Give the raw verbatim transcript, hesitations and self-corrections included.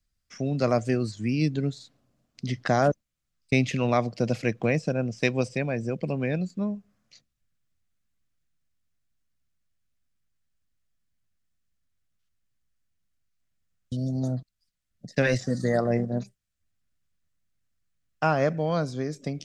Funda, lavei os vidros de casa, que a gente não lava com tanta frequência, né? Não sei você, mas eu pelo menos não. Hum, Você vai receber ela aí, né? Ah, é bom, às vezes tem